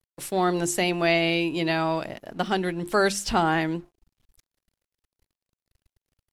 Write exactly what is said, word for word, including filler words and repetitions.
perform the same way, you know, the hundred and first time.